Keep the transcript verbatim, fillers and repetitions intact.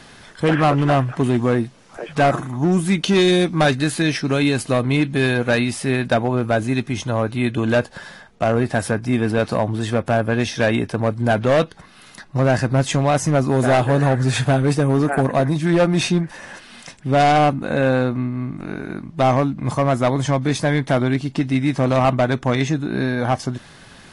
خیلی ممنونم بزرگوارید. در روزی که مجلس شورای اسلامی به رئیس دباغ وزیر پیشنهادی دولت برای تصدی وزارت آموزش و پرورش رأی اعتماد نداد، ما در خدمت شما هستیم از اوضاع حال آموزش و پرورش در حوزه قرآنی جویا میشیم و به حال میخوام از زبان شما بشنویم تدارکی که دیدید حالا هم برای پایش هفتصد